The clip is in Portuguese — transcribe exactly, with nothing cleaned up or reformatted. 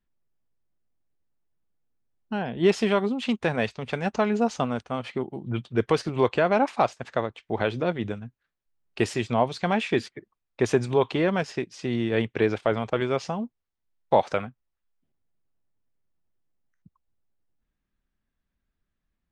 É, e esses jogos não tinha internet, não tinha nem atualização, né? Então acho que o- o- depois que desbloqueava era fácil, né? Ficava tipo o resto da vida, né? Porque esses novos que é mais difícil. Porque você desbloqueia, mas se, se a empresa faz uma atualização, corta, né?